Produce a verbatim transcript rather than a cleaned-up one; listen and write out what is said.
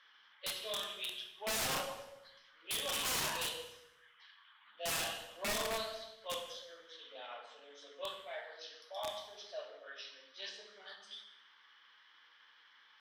It's going to be twelve new habits that grow us closer to God. So there's a book by Richard Foster, Celebration of Disciplines.